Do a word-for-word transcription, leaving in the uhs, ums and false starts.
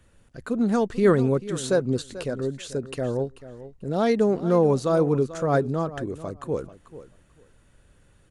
"I couldn't help hearing what you said, Mister Kettridge," said Carol, "and I don't know as I would have tried not to if I could."